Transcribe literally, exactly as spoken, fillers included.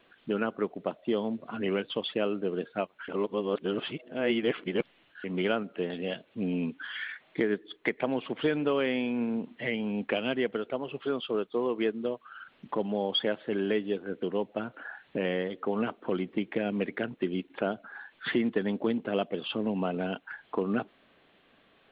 de una preocupación a nivel social de los inmigrantes que, que estamos sufriendo en, en Canarias, pero estamos sufriendo sobre todo viendo cómo se hacen leyes desde Europa eh, con unas políticas mercantilistas sin tener en cuenta a la persona humana, con unas